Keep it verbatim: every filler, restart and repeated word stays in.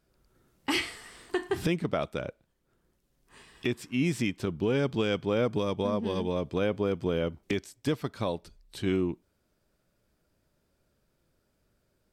Think about that. It's easy to blah, blah, blah, blah, blah, mm-hmm. blah, blah, blah, blah, blah. It's difficult to